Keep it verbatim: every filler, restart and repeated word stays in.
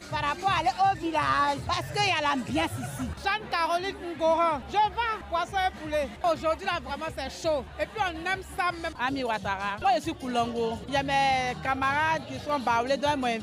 Par rapport à aller au village, parce qu'il y a l'ambiance ici. Jeanne-Caroline Ngoran, je vends poisson et poulet. Aujourd'hui là vraiment c'est chaud. Et puis on aime ça même. Ami Ouattara, moi je suis Koulongo. Il y a mes camarades qui sont baoulés dans moi.